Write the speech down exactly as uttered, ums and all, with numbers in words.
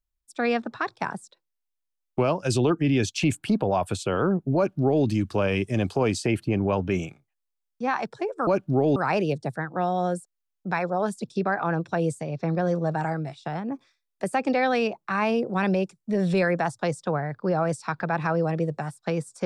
story of the podcast. Well, as AlertMedia's Chief People Officer, what role do you play in employee safety and well-being? Yeah, I play a what role? variety of different roles. My role is to keep our own employees safe and really live out our mission. But secondarily, I want to make the very best place to work. We always talk about how we want to be the best place to